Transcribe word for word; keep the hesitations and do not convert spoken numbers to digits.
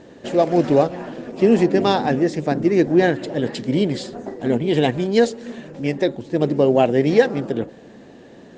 Ayuda Mutua tiene un sistema de aldeas infantiles que cuidan a los chiquilines, a los niños y a las niñas, mientras un sistema tipo de guardería, mientras los